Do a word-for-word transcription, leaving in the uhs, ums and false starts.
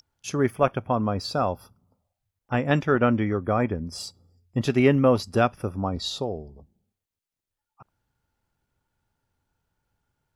to reflect upon myself, I entered under your guidance into the inmost depth of my soul.